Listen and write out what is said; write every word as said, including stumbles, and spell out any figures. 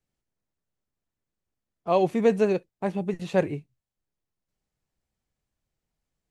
اه، وفي بيتزا حاجه اسمها بيتزا شرقي.